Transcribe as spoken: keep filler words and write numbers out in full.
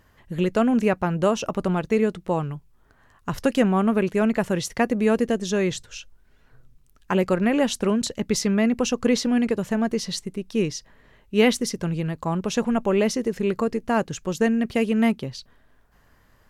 Γλιτώνουν διαπαντός από το μαρτύριο του πόνου. Αυτό και μόνο βελτιώνει καθοριστικά την ποιότητα της ζωής τους. Αλλά η Κορνέλια Στρούντς επισημαίνει πόσο κρίσιμο είναι και το θέμα της αισθητικής, η αίσθηση των γυναικών, πως έχουν απολέσει τη θηλυκότητά τους, πως δεν είναι πια γυναίκες.